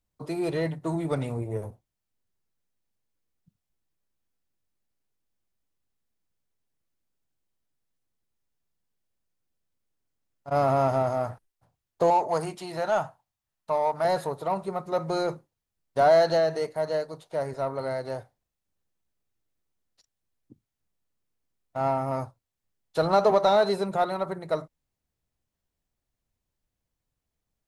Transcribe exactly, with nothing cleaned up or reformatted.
होती है red to भी बनी हुई है। हाँ हाँ हाँ हाँ। तो वही चीज है ना। तो मैं सोच रहा हूँ कि मतलब जाया जाए, देखा जाए, कुछ क्या हिसाब लगाया जाए। हाँ हाँ। चलना तो बताना जिस दिन खाली होना, फिर निकल।